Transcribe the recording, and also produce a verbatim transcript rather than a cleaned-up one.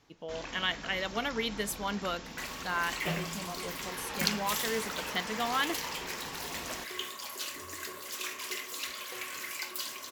people. And I, I want to read this one book that they came up with called Skinwalkers at the Pentagon.